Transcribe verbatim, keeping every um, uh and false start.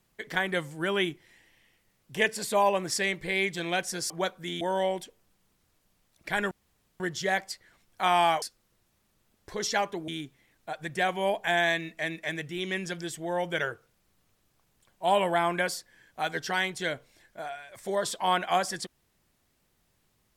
kind of really gets us all on the same page and lets us what the world kind of reject, uh, push out the uh, the devil and, and, and the demons of this world that are all around us. Uh, they're trying to uh, force on us. It's